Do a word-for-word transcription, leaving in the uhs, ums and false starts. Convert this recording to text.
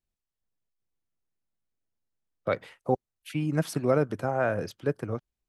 طيب، هو في نفس الولد بتاع سبليت اللي هو